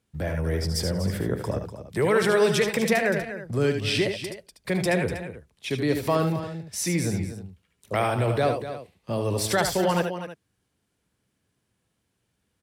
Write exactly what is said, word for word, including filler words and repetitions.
banner raising ceremony for your club. The Oilers are a legit contender. Legit contender. Should be a fun season. Uh, no doubt. A little stressful one.